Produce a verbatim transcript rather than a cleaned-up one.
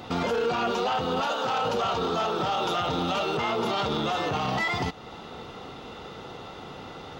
La la la la la la la la la la la la.